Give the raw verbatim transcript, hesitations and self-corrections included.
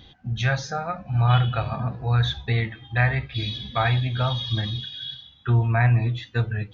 Jasa Marga was paid directly by the government to manage the bridge.